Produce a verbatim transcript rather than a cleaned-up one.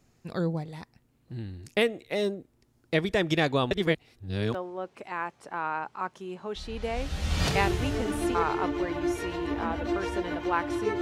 or wala. Mm. And and every time ginagawa mo different. No. The look at uh, Aki Hoshide, and we can see uh, up where you see uh, the person in the black suit.